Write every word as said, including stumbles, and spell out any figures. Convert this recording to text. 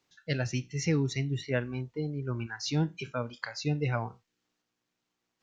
El aceite se usa industrialmente en iluminación y fabricación de jabón.